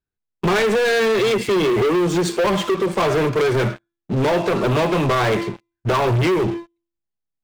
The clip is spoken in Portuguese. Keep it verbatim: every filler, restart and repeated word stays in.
Mas, é, enfim, os esportes que eu estou fazendo, por exemplo, mountain, mountain bike, downhill,